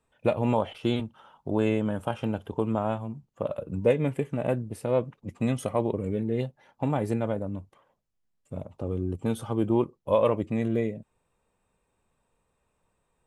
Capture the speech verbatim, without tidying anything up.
لا هم وحشين، وما ينفعش انك تكون معاهم. فدايما في خناقات بسبب اتنين صحابي قريبين ليا هم عايزين نبعد عنهم. ف- طب الاتنين صحابي دول اقرب اتنين ليا.